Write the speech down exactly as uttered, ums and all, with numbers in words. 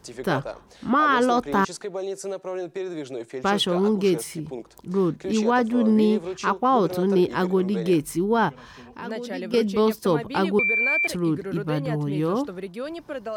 máa lọ́ta Fáṣọ̀run gate road iwájú ní apá ọ̀tún ní Agodi gate wà Agodi gate bus stop Agodi road Ìbàdàn Ọ̀yọ́.